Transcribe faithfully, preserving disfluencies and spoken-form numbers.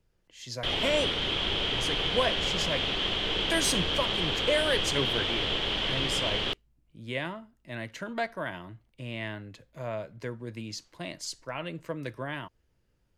She's like, hey! I was like, what? She's like, there's some fucking carrots over here. And I was like, yeah? And I turned back around, and uh, there were these plants sprouting from the ground.